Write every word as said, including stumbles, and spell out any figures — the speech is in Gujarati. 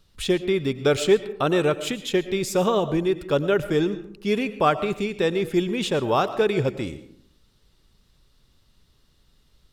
શેટ્ટી દિગ્દર્શિત અને રક્ષિત શેટ્ટી સહઅભિનીત કન્નડ ફિલ્મ કિરિક પાર્ટીથી તેની ફિલ્મી શરૂઆત કરી હતી.